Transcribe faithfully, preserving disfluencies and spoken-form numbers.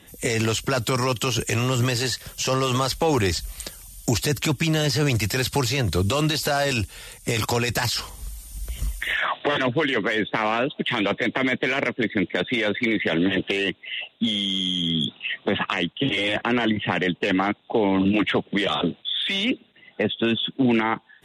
eh, los platos rotos en unos meses son los más pobres. ¿Usted qué opina de ese veintitrés por ciento? ¿Dónde está el, el coletazo? Bueno, Julio, estaba escuchando atentamente la reflexión que hacías inicialmente y pues hay que analizar el tema con mucho cuidado. Sí, esto es una